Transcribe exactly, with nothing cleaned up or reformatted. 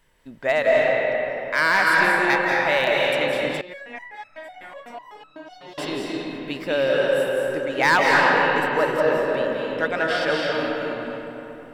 You better. I still have to pay attention to, because the reality is what it's going to be. They're going to show you